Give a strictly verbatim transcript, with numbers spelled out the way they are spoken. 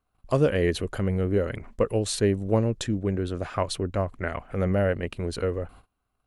Other aides were coming or going, but all save one or two windows of the house were dark now, and the merry-making was over.